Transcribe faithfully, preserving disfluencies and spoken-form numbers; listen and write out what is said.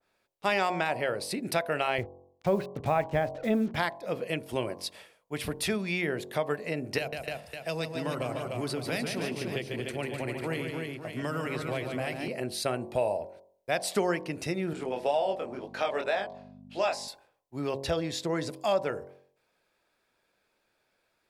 Hi, I'm Matt Harris. Seton Tucker and I host the podcast Impact of Influence, which for two years covered in depth Alec Murdaugh, who was eventually convicted in twenty twenty-three of murdering his wife Maggie and son Paul. That story continues to evolve, and we will cover that. Plus, we will tell you stories of other